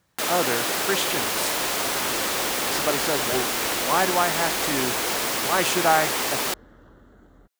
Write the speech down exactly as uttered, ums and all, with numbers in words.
other Christians. Somebody says, well, why do I have to, why should I